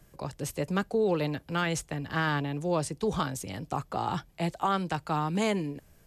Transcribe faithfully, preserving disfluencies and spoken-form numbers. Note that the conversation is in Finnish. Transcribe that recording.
kohtaisesti, että mä kuulin naisten äänen vuosituhansien takaa, että antakaa mennä.